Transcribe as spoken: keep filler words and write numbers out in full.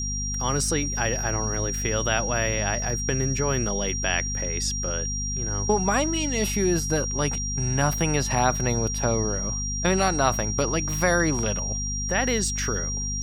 honestly, I, I don't really feel that way. I, I've been enjoying the laid-back pace, but, you know. Well, my main issue is that, like, nothing is happening with Toru. I mean, not nothing, but, like, very little. That is true.